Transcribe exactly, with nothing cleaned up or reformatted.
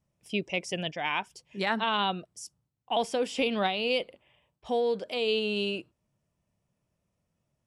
few picks in the draft. Yeah. Um. Also, Shane Wright pulled a